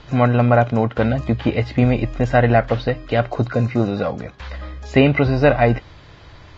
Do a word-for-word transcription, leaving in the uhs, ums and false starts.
Model number आप note करना, क्योंकि एचपी में इतने सारे लैपटॉप्स है कि आप खुद कंफ्यूज हो जाओगे। सेम प्रोसेसर आई